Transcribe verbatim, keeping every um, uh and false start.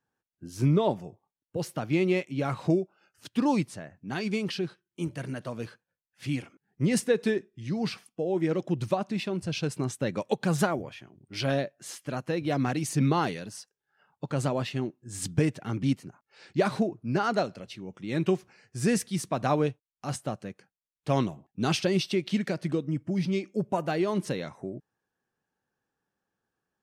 Znowu postawienie Yahoo w trójce największych internetowych firm. Niestety już w połowie roku dwa tysiące szesnastego okazało się, że strategia Marisy Myers okazała się zbyt ambitna. Yahoo nadal traciło klientów, zyski spadały, a statek tonął. Na szczęście kilka tygodni później upadające Yahoo